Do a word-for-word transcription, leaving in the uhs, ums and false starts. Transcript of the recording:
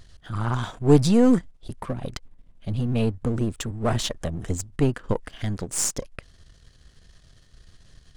"Ah, would you?" he cried, and he made believe to rush at them with his big hook-handled stick.